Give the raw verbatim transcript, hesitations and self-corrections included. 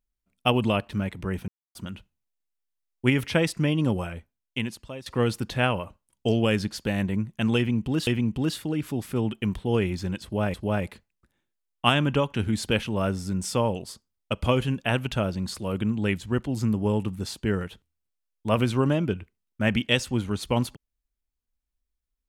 I would like to make a brief announcement. We have chased meaning away. In its place grows the tower, always expanding and leaving, bliss- leaving blissfully fulfilled employees in its wake. I am a doctor who specializes in souls. A potent advertising slogan leaves ripples in the world of the spirit. Love is remembered. Maybe S was responsible.